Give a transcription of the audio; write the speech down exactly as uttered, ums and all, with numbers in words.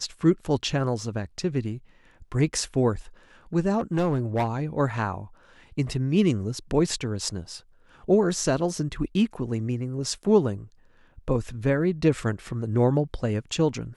fruitful channels of activity, breaks forth, without knowing why or how, into meaningless boisterousness, or settles into equally meaningless fooling, both very different from the normal play of children.